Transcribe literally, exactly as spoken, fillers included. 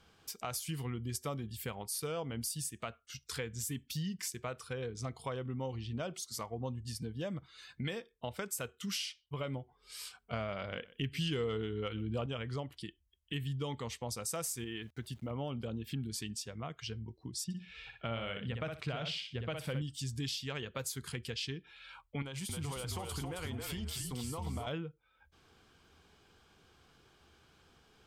à suivre le destin des différentes sœurs, même si c'est pas très épique, c'est pas très incroyablement original, puisque c'est un roman du dix-neuvième, mais en fait ça touche vraiment. Euh, et puis euh, le dernier exemple qui est évident quand je pense à ça, c'est Petite Maman, le dernier film de Seine Sciamma, que j'aime beaucoup aussi. Il euh, n'y a, a pas de clash, il n'y a, a pas de famille fa- qui se déchire, il n'y a pas de secret caché. On a juste On a une juste relation entre une mère et une fille qui sont normales.